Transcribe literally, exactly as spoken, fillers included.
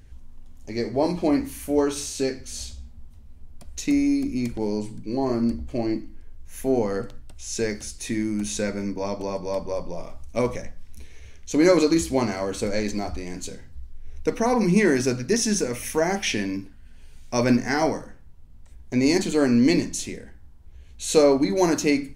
I get one point four six t equals one point four six two seven blah, blah, blah, blah, blah. Okay. So we know it was at least one hour, so A is not the answer. The problem here is that this is a fraction of an hour, and the answers are in minutes here. So we want to take